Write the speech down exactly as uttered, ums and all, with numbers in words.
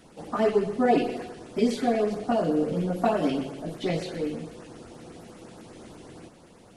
I would break Israel's bow in the valley of Jezreel.